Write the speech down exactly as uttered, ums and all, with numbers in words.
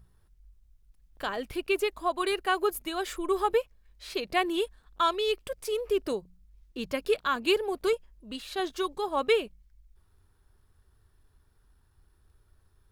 কাল থেকে যে খবরের কাগজ দেওয়া শুরু হবে সেটা নিয়ে আমি একটু চিন্তিত। এটা কি আগের মতোই বিশ্বাসযোগ্য হবে?